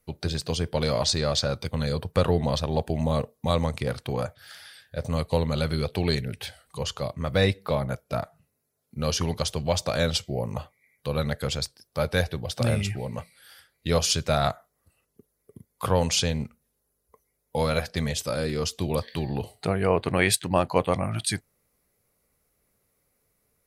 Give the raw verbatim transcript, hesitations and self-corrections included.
vaikutti siis tosi paljon asiaa se, että kun ne joutui perumaan sen lopun ma- maailmankiertueen, että noin kolme levyä tuli nyt, koska mä veikkaan, että ne olisi julkaistu vasta ensi vuonna todennäköisesti, tai tehty vasta niin. ensi vuonna, jos sitä Crohnsin oirehtimista ei olisi tuulet tullut. Tuo on joutunut istumaan kotona nyt sitten.